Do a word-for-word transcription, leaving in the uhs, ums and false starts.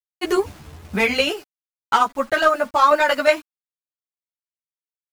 వెళ్ళి ఆ పుట్టలో ఉన్న పావును అడగవే.